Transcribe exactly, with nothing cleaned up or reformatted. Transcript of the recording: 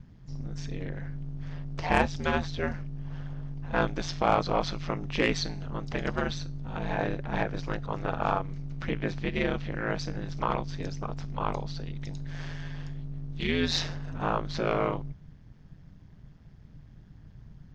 let's see here, Taskmaster. Um, this file is also from Jason on Thingiverse. I had I have his link on the um, previous video if you're interested in his models. He has lots of models that you can use. Um, so